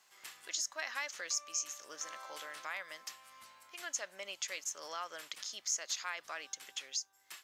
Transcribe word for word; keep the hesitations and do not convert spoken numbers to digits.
which is quite high for a species that lives in a colder environment. Penguins have many traits that allow them to keep such high body temperatures.